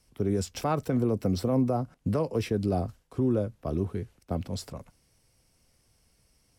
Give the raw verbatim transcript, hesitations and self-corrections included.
który jest czwartym wylotem z ronda do osiedla Króle Paluchy w tamtą stronę.